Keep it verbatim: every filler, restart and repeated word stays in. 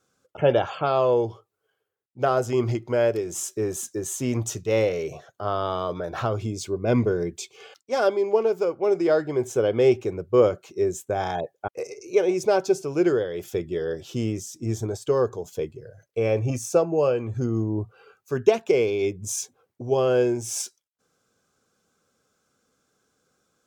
kind of how Nazim Hikmet is is is seen today, um, and how he's remembered. Yeah, I mean, one of the one of the arguments that I make in the book is that uh, you know he's not just a literary figure; he's he's an historical figure, and he's someone who, for decades, was